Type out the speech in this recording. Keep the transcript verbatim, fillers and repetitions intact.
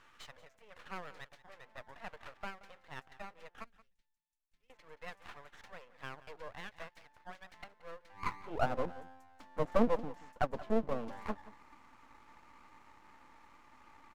is the empowerment of women that will have a profound impact on the economy. These two events will explain how it will affect employment and growth. He added, the focus of the two days